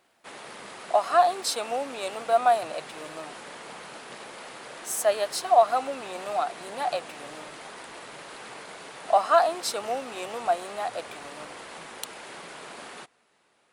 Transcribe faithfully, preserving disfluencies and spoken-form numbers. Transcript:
Ɔha nkyɛmu mmienu bɛma yɛn aduonum. Sɛ yɛkyɛ ɔha mu mmienu a yɛnya aduonum. Ɔha nkyɛmu mmienu ma yɛnya aduonum.